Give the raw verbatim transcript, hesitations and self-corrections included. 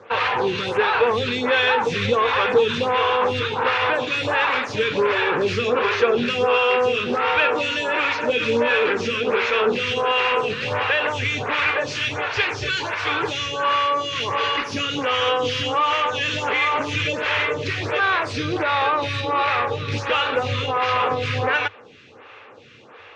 اومده بانیه زیافت الله به گل روش بگو هزار ماشالله به گل روش بگو هزار ماشالله الهی پر بشه چشم حسودا ایشالله الهی پر بشه چشم حسودا ایشالله